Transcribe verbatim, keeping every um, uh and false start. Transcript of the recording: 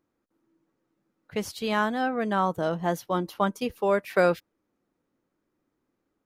Cristiano Ronaldo has won twenty-four trophies.